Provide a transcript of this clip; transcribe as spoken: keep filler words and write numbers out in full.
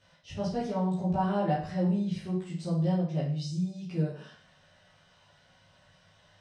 Je pense pas qu'il y ait vraiment de comparable. Après, oui, il faut que tu te sentes bien, donc la musique, heu